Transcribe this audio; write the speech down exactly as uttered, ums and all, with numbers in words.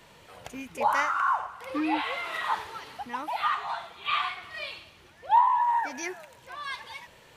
Tita. Mm. No? Did you?